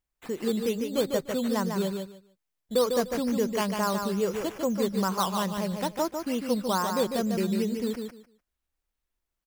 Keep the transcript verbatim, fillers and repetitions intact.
Sự yên tĩnh để tập trung làm việc. Độ tập trung được càng cao thì hiệu suất công việc mà họ hoàn thành càng tốt, khi không quá để tâm đến những thứ